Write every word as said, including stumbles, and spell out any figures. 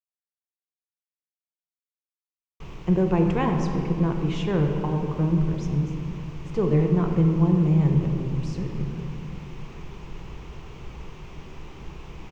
And though by dress we could not be sure of all the grown persons, still there had not been one man that we were certain of.